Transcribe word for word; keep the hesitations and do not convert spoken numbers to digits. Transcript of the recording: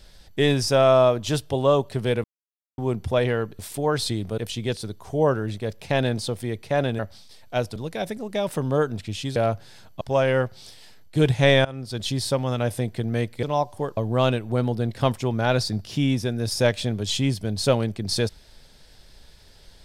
is uh, just below Kvitova. Would play her four seed, but if she gets to the quarters, you get Kenin, Sophia Kenin. As to look, I think look out for Mertens because she's a, a player, good hands, and she's someone that I think can make an all-court a run at Wimbledon. Comfortable. Madison Keys in this section, but she's been so inconsistent.